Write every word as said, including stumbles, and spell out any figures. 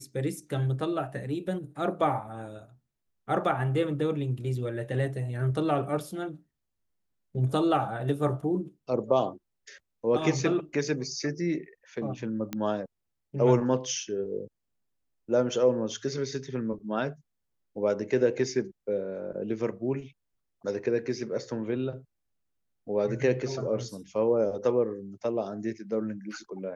باريس كان مطلع تقريبا اربع آه، اربع انديه من الدوري الانجليزي ولا ثلاثه، يعني مطلع الارسنال ومطلع ليفربول. أربعة. هو اه مطلع. كسب كسب السيتي في اه في المجموعات. أول المجموعة. ماتش، لا مش أول ماتش، كسب السيتي في المجموعات، وبعد كده كسب آه، ليفربول، بعد كده كسب أستون فيلا، وبعد كده كسب طلع أرسنال. ارسنال، فهو يعتبر مطلع أندية الدوري الإنجليزي كلها.